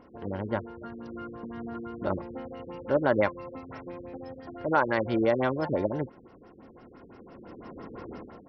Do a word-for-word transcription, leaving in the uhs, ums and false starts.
Này, thấy chưa? Đó, rất là đẹp. Cái loại này thì anh em có thể gắn được